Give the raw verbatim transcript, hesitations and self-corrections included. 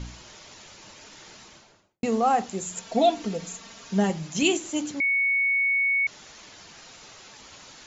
Пилатес комплекс на десять минут.